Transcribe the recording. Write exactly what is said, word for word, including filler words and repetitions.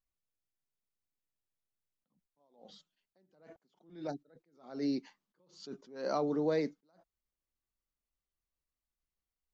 خلاص، انت ركز، كل اللي هتركز عليه قصه او روايه